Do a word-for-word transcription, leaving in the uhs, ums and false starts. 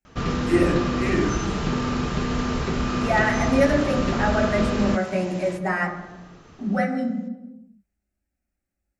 It is. Yeah, and the other thing I want to mention one more thing is that when we